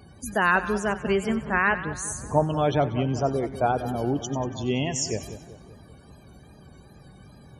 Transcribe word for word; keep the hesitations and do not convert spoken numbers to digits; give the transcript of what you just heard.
Os dados apresentados. Como nós já havíamos alertado na última audiência,